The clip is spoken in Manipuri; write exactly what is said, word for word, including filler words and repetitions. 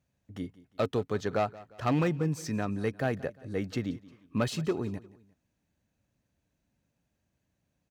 ꯒꯤ ꯑꯇꯣꯞꯄ ꯖꯒꯥ ꯊꯥꯡꯃꯩꯕꯟ ꯁꯤꯅꯥꯝ ꯂꯩꯀꯥꯏꯗ ꯂꯩꯖꯔꯤ ꯃꯁꯤꯗ ꯑꯣꯏꯅ